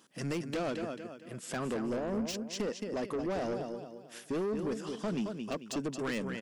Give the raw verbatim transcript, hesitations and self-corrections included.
And they dug and found a large pit like a well, filled with honey up to the brim.